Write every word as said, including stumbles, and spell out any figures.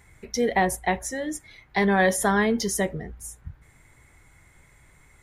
As x's and are assigned to segments.